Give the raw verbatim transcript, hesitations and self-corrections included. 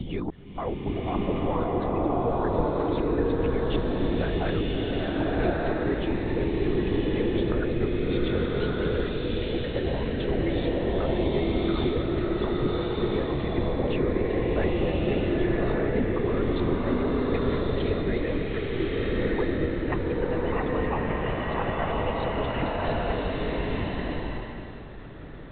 You are one of the ones in the world in this future that I don't think the bridges that do it start to reach a peak and want to reach something clear, something to get to the future, like that thing you are in words and give me them. When nothing but the past was all